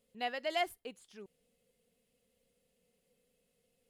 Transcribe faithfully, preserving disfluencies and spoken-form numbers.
Nevertheless, it's true.